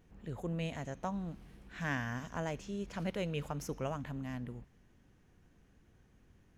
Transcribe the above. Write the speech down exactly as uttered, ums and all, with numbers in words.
หรือคุณเมย์อาจจะต้องหาอะไรที่ทำให้ตัวเองมีความสุขระหว่างทำงานดู